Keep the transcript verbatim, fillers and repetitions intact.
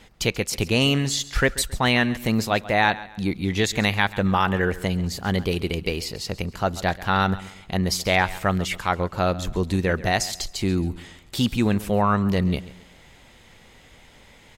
tickets to games, trips planned, things like that. You're just going to have to monitor things on a day-to-day basis. I think Cubs dot com and the staff from the Chicago Cubs will do their best to keep you informed and